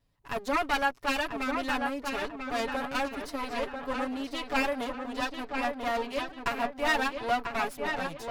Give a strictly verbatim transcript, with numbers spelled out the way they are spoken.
आ जँ बलात्कारक मामला नहीं छै तऽ एकर अर्थ छै जे कोनो निजी कारणे पूजा के हत्या कयल गेल आ हत्यारा लग पास में अछि।